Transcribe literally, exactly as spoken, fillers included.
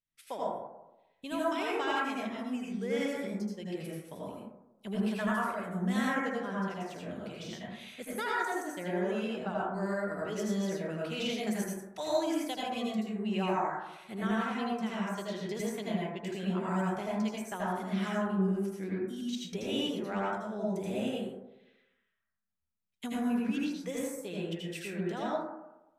full. You know, my embodiment, when we live into the gift fully, and we can offer it no matter the context or location. It's not necessarily about work or business or vocation, because it's fully stepping into who we are and not having to have such a disconnect between our authentic self and how we move through each day, throughout the whole day. And when we reach this stage of true adult,